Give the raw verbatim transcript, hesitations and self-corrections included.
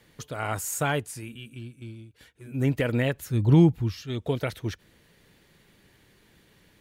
Há sites e, e, e na internet, grupos contra as tuas